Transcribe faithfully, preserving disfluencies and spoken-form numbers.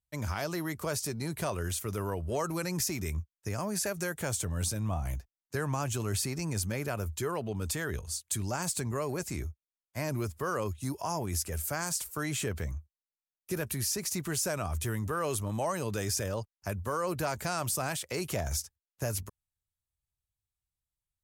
And highly requested new colors for their award-winning seating, they always have their customers in mind. Their modular seating is made out of durable materials to last and grow with you. And with Burrow, you always get fast, free shipping. Get up to sixty percent off during Burrow's Memorial Day sale at burrow.com slash ACAST. That's